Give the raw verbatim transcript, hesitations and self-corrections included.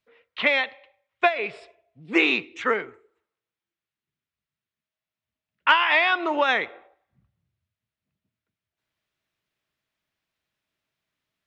can't face the truth. I am the way.